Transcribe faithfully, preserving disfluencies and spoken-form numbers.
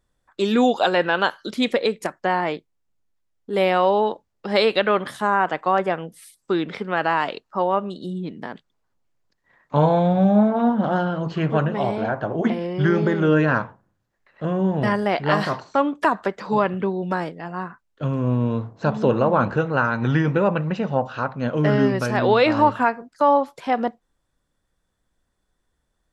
ไอ้ลูกอะไรนั้นอะที่พระเอกจับได้แล้วพระเอกก็โดนฆ่าแต่ก็ยังฟื้นขึ้นมาได้เพราะว่ามีอีหินนั้นอ๋ออ่าโอเคพอนึกคุณแม่ออกแล้วแต่ว่าอุ้เอยลืมไปเลอยอ่ะเออนั่นแหละอะเราสับต้องกลับไปทวนดูใหม่แล้วล่ะเออสัอืบสนระหว่างเครื่องมรางลืมไปว่ามันไม่ใช่ฮอคัสไงเออเออลืมไปใช่โอ้ยลืมไป พอครั้งก็แทบไม่